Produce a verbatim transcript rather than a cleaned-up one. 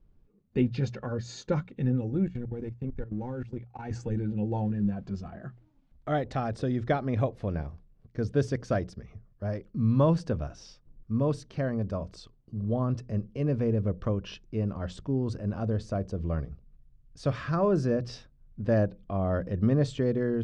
they just are stuck in an illusion where they think they're largely isolated and alone in that desire. All right, Todd, so you've got me hopeful now, because this excites me, right? Most of us, most caring adults, want an innovative approach in our schools and other sites of learning. So how is it that our administrators,